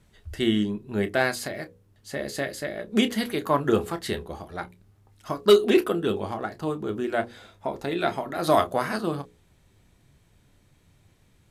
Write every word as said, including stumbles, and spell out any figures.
thì người ta sẽ sẽ sẽ sẽ biết hết cái con đường phát triển của họ lại. Họ tự biết con đường của họ lại thôi, bởi vì là họ thấy là họ đã giỏi quá rồi.